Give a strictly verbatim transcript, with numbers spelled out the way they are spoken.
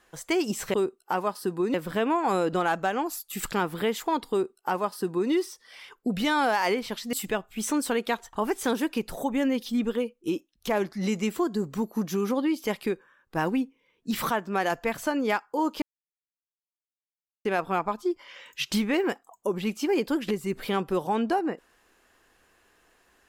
il serait avoir ce bonus. Vraiment, euh, dans la balance, tu ferais un vrai choix entre avoir ce bonus ou bien euh, aller chercher des super puissantes sur les cartes. En fait, c'est un jeu qui est trop bien équilibré et qui a les défauts de beaucoup de jeux aujourd'hui. C'est-à-dire que, bah oui, il fera de mal à personne, il n'y a aucun... C'est ma première partie. Je dis même, objectivement, il y a des trucs, je les ai pris un peu random.